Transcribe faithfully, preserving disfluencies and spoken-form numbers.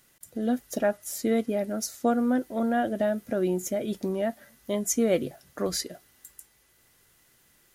Los Traps siberianos forman una gran provincia ígnea en Siberia, Rusia.